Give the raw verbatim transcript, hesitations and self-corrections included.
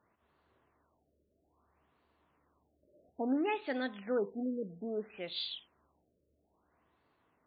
Поменяйся на Джой, ты меня бесишь.